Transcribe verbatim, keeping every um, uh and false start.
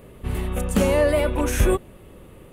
В теле бушу.